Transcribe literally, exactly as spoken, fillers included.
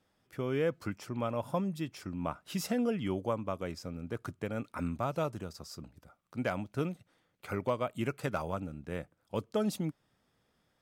표의 불출마나 험지 출마, 희생을 요구한 바가 있었는데 그때는 안 받아들였었습니다. 근데 아무튼 결과가 이렇게 나왔는데 어떤 심